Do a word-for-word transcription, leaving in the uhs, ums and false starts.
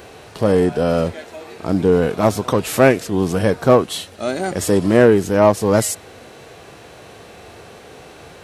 played uh, under also Coach Franks, who was the head coach oh, yeah. at Saint Mary's. They also that's